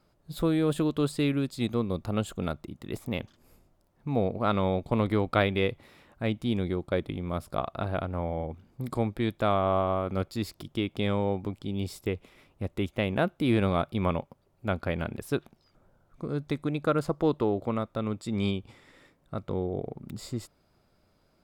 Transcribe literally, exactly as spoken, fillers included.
そういうお仕事をしているうちにどんどん楽しくなっていってですね、もうあのこの業界で アイティー の業界といいますか、あのコンピューターの知識経験を武器にしてやっていきたいなっていうのが今の段階なんです。テクニカルサポートを行った後に、あとシス